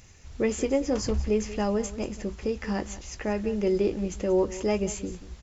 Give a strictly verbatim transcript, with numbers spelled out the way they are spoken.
residents also placed flowers next to placards describing the late Mister Wok's legacy